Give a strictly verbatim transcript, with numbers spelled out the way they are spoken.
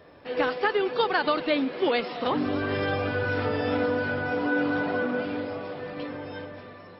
¿Casa de un cobrador de impuestos?